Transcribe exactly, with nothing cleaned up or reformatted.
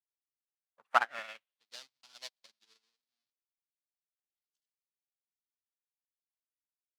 Fá- eh, igen, fáradt, vagy